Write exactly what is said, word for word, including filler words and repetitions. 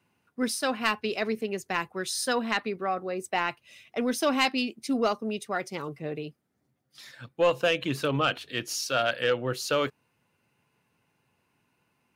We're so happy everything is back. We're so happy Broadway's back. And we're so happy to welcome you to our town, Cody. Well, thank you so much. It's uh, we're so